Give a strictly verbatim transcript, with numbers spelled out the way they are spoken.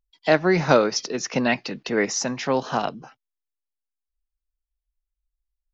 Every host is connected to a central hub.